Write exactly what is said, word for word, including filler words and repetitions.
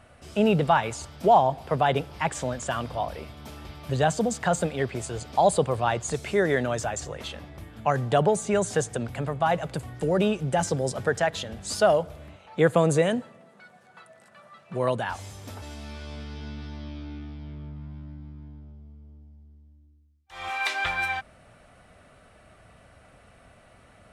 any device while providing excellent sound quality. The Decibels custom earpieces also provide superior noise isolation. Our double seal system can provide up to forty decibels of protection, so earphones in, world out.